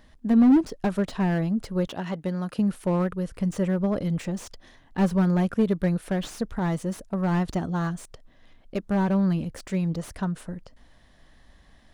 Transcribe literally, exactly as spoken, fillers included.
The moment of retiring, to which I had been looking forward with considerable interest, as one likely to bring fresh surprises, arrived at last. It brought only extreme discomfort.